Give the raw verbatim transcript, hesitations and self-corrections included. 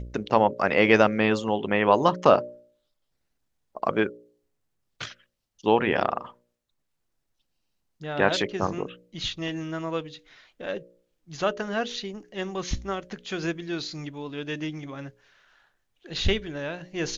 gittim, tamam hani Ege'den mezun oldum eyvallah da abi zor ya. Ya Gerçekten zor. herkesin işini elinden alabilecek. Ya zaten her şeyin en basitini artık çözebiliyorsun gibi oluyor dediğin gibi hani. Şey bile ya, ya